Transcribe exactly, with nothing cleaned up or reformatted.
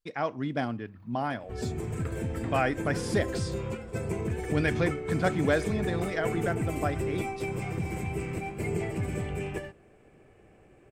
out rebounded Miles by by six. When they played Kentucky Wesleyan, they only out rebounded them by eight.